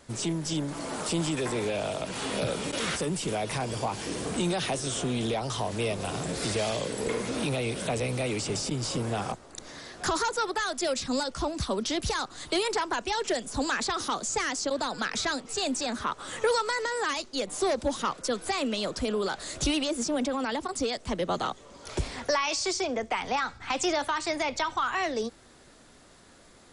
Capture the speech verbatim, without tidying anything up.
经济经济的这个呃整体来看的话，应该还是属于良好面啊，比较应该有大家应该有一些信心啊。口号做不到就成了空头支票。刘院长把标准从马上好下修到马上渐渐好，如果慢慢来也做不好，就再没有退路了。T V B S 新闻郑光达、廖芳杰台北报道。来试试你的胆量，还记得发生在彰化二林